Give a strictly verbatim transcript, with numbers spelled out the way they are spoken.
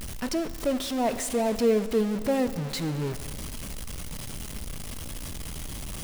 I don't think he likes the idea of being a burden to you.